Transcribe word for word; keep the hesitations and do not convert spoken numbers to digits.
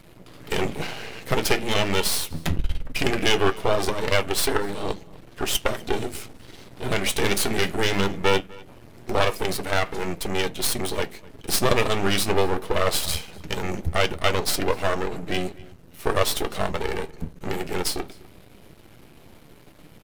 and kind of taking on this punitive or quasi-adversarial perspective. And I understand it's in the agreement, but a lot of things have happened, and to me it just seems like it's not an unreasonable request, and I, I don't see what harm it would be for us to accommodate it. I mean, again, it's a